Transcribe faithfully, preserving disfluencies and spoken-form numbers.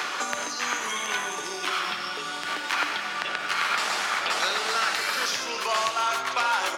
Like a crystal ball out by